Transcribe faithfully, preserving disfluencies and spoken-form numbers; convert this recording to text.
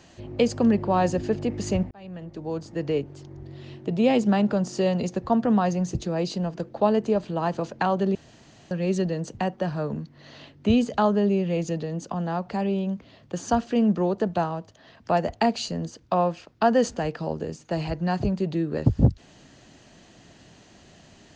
Eskom requires a fifty percent payment towards the debt. The D A's main concern is the compromising situation of the quality of life of elderly residents at the home. These elderly residents are now carrying the suffering brought about by the actions of other stakeholders they had nothing to do with.